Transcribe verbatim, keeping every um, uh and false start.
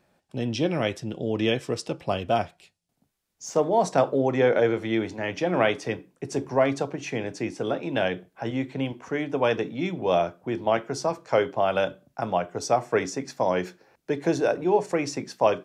and then generate an audio for us to play back. So whilst our audio overview is now generating, it's a great opportunity to let you know how you can improve the way that you work with Microsoft Copilot and Microsoft three sixty-five, because your three sixty-five